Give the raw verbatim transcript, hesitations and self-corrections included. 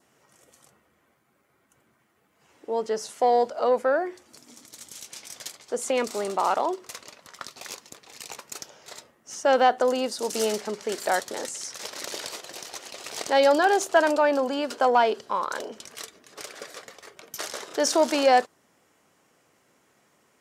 We'll just fold over the sampling bottle so that the leaves will be in complete darkness. Now you'll notice that I'm going to leave the light on. This will be a